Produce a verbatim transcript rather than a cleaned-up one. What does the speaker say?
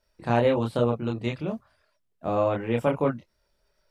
दिखा रहे हैं वो सब आप लोग देख लो और रेफर कोड